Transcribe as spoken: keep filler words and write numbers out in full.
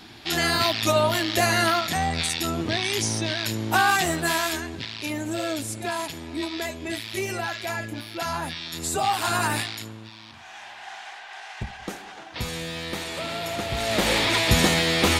Now going down exploration, I and I in the sky. You make me feel like I can fly so high.